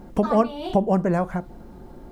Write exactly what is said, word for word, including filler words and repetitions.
ผมโอนผมโอนไปแล้วครับ